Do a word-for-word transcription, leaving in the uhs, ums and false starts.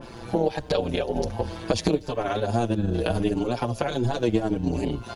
وحتى اولياء امورهم. اشكرك طبعا على هذا هذه الملاحظه، فعلا هذا جانب مهم.